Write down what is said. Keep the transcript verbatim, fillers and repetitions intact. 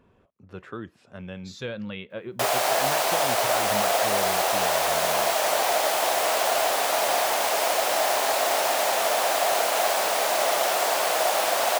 the truth, and then certainly, uh, and that certainly ties much further to